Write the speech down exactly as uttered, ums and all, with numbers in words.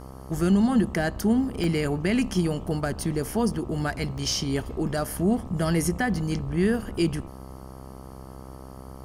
gouvernement de Khartoum et les rebelles qui ont combattu les forces de Omar el-Béchir au Darfour, dans les États du Nil bleu et du